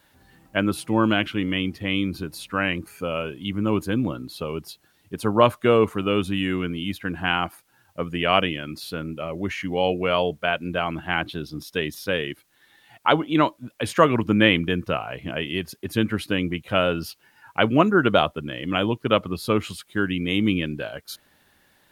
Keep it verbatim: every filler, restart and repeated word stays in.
and the storm actually maintains its strength, uh, even though it's inland. So it's it's a rough go for those of you in the eastern half of the audience, and uh, wish you all well, batten down the hatches and stay safe. I, you know, I struggled with the name, didn't I? I it's it's interesting because I wondered about the name, and I looked it up at the Social Security Naming Index.